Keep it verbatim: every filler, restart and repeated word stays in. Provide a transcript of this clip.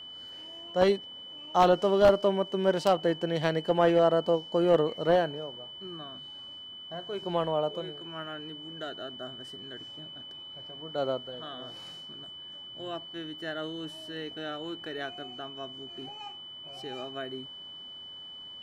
ताई हालत वगैरह तो मतलब मेरे हिसाब से इतनी है नहीं, कमाई वाला तो कोई और रहा नहीं होगा ना, है कोई कमाने वाला तो नहीं? कमाना नहीं, बूढ़ा दादा वैसे लड़कियों का तो। अच्छा बूढ़ा दादा है। हाँ वो आप पे बेचारा वो उससे वो करया करदा बाबू की सेवा बाड़ी।